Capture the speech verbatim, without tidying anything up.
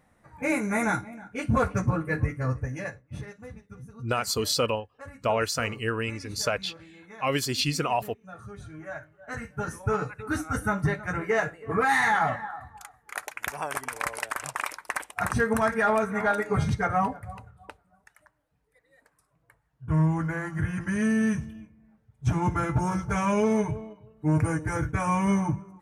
Hey, Naina, not so subtle, dollar sign earrings and such. Obviously, she's an awful. Akshay Kumar की आवाज निकालने की कोशिश कर रहा हूं. Don't angry me, जो मैं बोलता हूं वो मैं करता हूं.